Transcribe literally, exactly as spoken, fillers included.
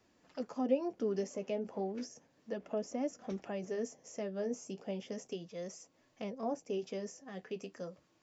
According to the second post, the process comprises seven sequential stages and all stages are critical.